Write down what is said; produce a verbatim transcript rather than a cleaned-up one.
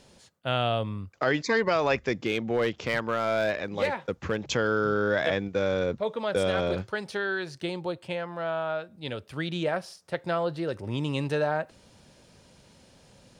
Um, Are you talking about like the Game Boy camera and like yeah. the printer the and the Pokemon the... Snap with printers, Game Boy camera, you know, three D S technology, like leaning into that?